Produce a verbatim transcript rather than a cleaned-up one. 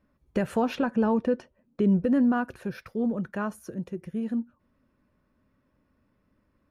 Der Vorschlag lautet, den Binnenmarkt für Strom und Gas zu integrieren